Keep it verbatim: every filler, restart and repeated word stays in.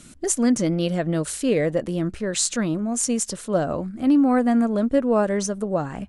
Miss Linton need have no fear that the impure stream will cease to flow, any more than the limpid waters of the Wye.